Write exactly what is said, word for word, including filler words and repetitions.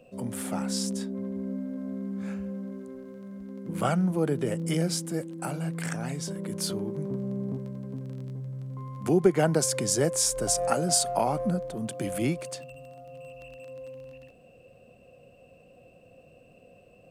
umfasst. Wann wurde der erste aller Kreise gezogen? Wo begann das Gesetz, das alles ordnet und bewegt?